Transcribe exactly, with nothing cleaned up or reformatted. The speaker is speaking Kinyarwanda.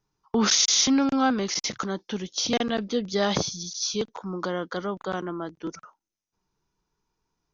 Ubushinwa, Mexico na Turukiya nabyo byashyigikiye ku mugaragaro Bwana Maduro.